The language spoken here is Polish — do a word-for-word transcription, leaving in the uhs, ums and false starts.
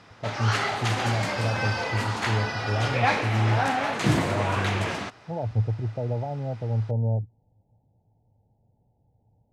taką latę wyzyskuje popularność, czyli um, no właśnie, to freestylowanie, to łączenie